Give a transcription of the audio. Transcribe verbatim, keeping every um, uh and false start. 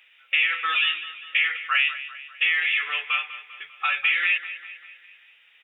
Air Berlin, Air France, Air Europa, Iberian.